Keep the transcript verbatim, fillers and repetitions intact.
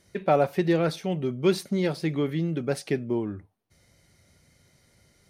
par la Fédération de Bosnie-Herzégovine de basket-ball.